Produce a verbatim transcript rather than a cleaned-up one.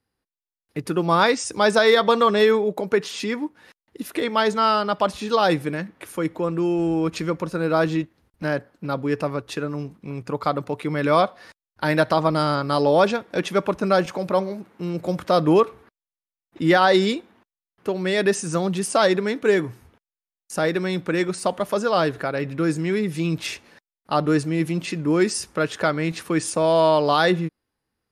e tudo mais, mas aí abandonei o, o competitivo e fiquei mais na, na parte de live, né? Que foi quando eu tive a oportunidade, né? Nabuya tava tirando um, um trocado um pouquinho melhor, ainda tava na, na loja, eu tive a oportunidade de comprar um, um computador e aí tomei a decisão de sair do meu emprego. Saí do meu emprego só pra fazer live, cara. Aí de dois mil e vinte a dois mil e vinte e dois, praticamente foi só live,